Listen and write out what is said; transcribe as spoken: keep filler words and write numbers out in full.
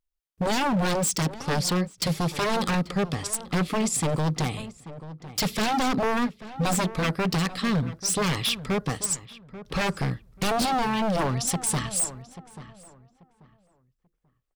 We're one step closer to fulfilling our purpose every single day. To find out more, visit Parker.com slash purpose. Parker, engineering your success.